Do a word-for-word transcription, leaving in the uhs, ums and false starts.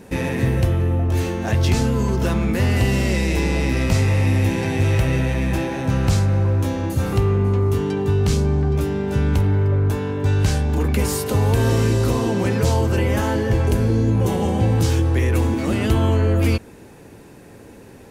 Ayúdame. Porque estoy como el odre al humo, pero no he olvidado.